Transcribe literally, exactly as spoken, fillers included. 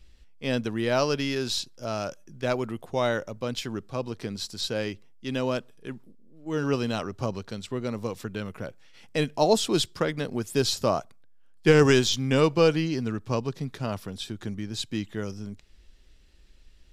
And the reality is uh, that would require a bunch of Republicans to say, you know what, it, we're really not Republicans. We're going to vote for Democrat. And it also is pregnant with this thought. There is nobody in the Republican conference who can be the speaker other than